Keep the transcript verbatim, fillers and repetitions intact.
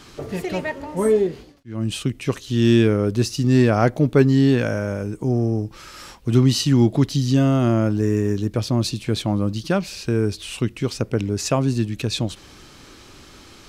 C'est les vacances. Oui. Une structure qui est euh, destinée à accompagner euh, au, au domicile ou au quotidien euh, les, les personnes en situation de handicap. Cette structure s'appelle le service d'éducation